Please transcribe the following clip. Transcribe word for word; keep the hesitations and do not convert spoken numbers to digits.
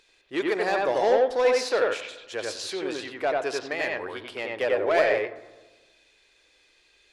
You can have the whole place searched just as soon as you've got this man where he can't get away.